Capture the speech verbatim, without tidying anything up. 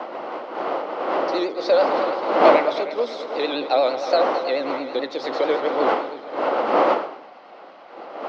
Sí, o sea, para nosotros el avanzar en derechos sexuales y reproductivos